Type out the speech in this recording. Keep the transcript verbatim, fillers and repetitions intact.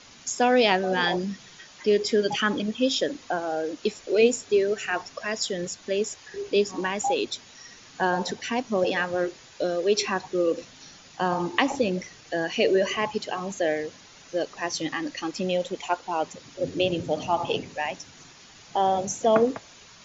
Sorry, everyone. Due to the time limitation, uh, if we still have questions, please leave a message uh, to Paipo in our uh, WeChat group. Um, I think uh, he will be happy to answer the question and continue to talk about the meaningful topic, right? Um, so